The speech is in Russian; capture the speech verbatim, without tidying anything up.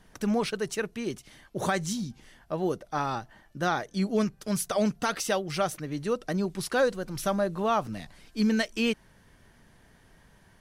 Ты можешь это терпеть, уходи, вот, а, да, и он, он, он так себя ужасно ведет, они упускают в этом самое главное, именно эти.